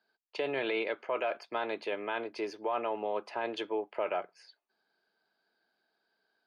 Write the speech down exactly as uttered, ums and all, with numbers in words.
Generally, a product manager manages one or more tangible products.